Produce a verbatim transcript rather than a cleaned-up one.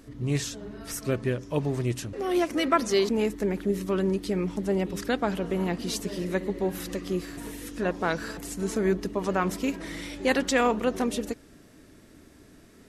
niż w sklepie obuwniczym. No jak najbardziej. Nie jestem jakimś zwolennikiem chodzenia po sklepach, robienia jakichś takich zakupów w takich sklepach w cudzysłowie typowo damskich. Ja raczej obracam się w takich